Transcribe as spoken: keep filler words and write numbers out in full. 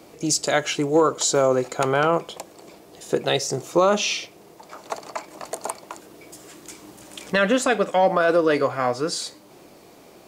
these to actually work. So they come out, they fit nice and flush. Now, just like with all my other Lego houses,